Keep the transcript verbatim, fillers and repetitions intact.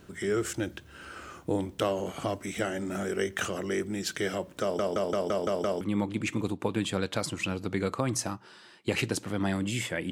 geöffnet. Und da habe ich ein Heureka-Erlebnis gehabt. Nie moglibyśmy go tu podjąć, ale czas już nas dobiega końca. Jak się te sprawy mają dzisiaj?